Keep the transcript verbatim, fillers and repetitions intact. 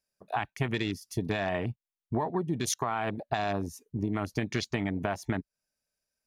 activities today, what would you describe as the most interesting investment?